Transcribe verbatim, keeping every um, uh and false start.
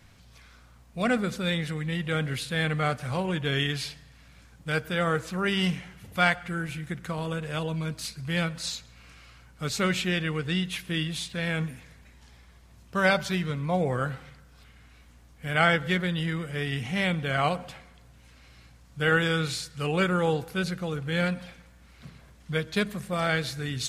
One of the things we need to understand about the holy days, that there are three factors, you could call it, elements, events, associated with each feast, and perhaps even more. And I have given you a handout. There is the literal physical event that typifies these